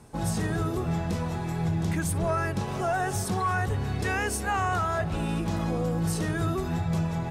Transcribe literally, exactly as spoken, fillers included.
Two, cause one plus one does not equal two.